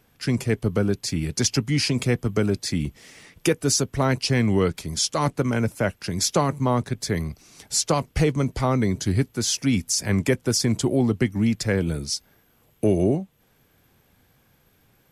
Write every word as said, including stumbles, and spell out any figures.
capability, a distribution capability, get the supply chain working, start the manufacturing, start marketing, start pavement pounding to hit the streets and get this into all the big retailers. Or